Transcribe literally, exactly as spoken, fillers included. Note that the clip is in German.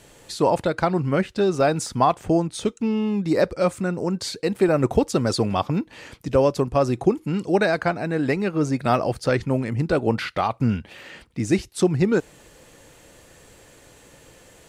So oft er kann und möchte, sein Smartphone zücken, die App öffnen und entweder eine kurze Messung machen, die dauert so ein paar Sekunden, oder er kann eine längere Signalaufzeichnung im Hintergrund starten. Die Sicht zum Himmel